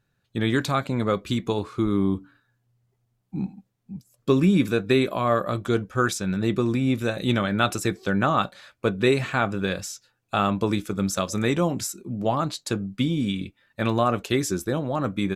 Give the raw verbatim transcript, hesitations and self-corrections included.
You know, you're talking about people who believe that they are a good person, and they believe that, you know, and not to say that they're not, but they have this um, belief of themselves, and they don't want to be, in a lot of cases, they don't want to be